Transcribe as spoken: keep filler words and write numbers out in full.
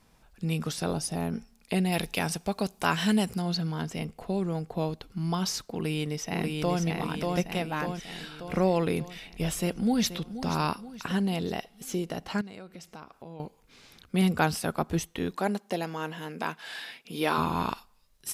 niin kuin sellaiseen energiaan. Se pakottaa hänet nousemaan siihen quote-unquote maskuliiniseen, Liiniseen, toimivaan, toiseen, tekevään toiseen, rooliin. Toiseen, ja se muistuttaa se muistuttaa hänelle siitä, että hän ei oikeastaan ole miehen kanssa, joka pystyy kannattelemaan häntä ja